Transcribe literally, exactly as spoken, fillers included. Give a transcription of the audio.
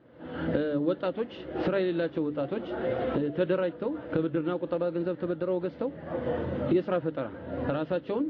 ወጣቶች ስራ የሌላቸው ወጣቶች ተደራጅተው ከብድርና ቁጠባ ገንዘብ ተበድረው ገዝተው የስራ ፈጠራ ራሳቸውን